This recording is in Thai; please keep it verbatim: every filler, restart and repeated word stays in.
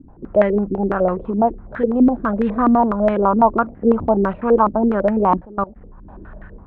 แต่จริงๆแต่เราคิดว่าคือนี่เป็นครั้งที่ห้ามากน้องเลยแล้วเราก็มีคนมาช่วยเราตั้งเยอะตั้งแยะคือเรา